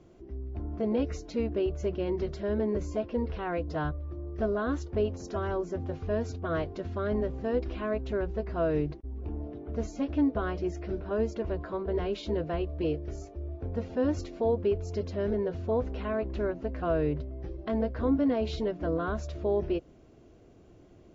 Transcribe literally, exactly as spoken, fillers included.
The next two beats again determine the second character. The last beat styles of the first byte define the third character of the code. The second byte is composed of a combination of eight bits. The first four bits determine the fourth character of the code, and the combination of the last four bits